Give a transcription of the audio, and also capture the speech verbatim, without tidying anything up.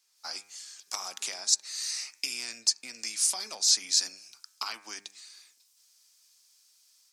podcast. And in the final season, I would